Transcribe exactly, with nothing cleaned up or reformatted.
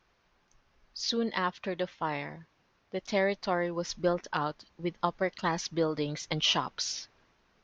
Soon after the fire, the territory was built out with upper-class buildings and shops.